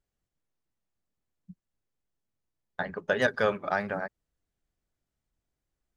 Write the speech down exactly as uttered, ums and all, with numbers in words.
Anh cũng tới giờ cơm của anh rồi.